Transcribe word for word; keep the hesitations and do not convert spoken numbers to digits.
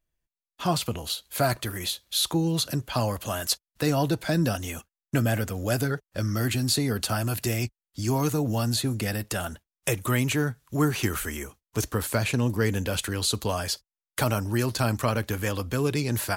Hospitals, factories, schools, and power plants, they all depend on you. No matter the weather, emergency, or time of day, you're the ones who get it done. At Grainger, we're here for you with professional-grade industrial supplies. Count on real-time product availability and fast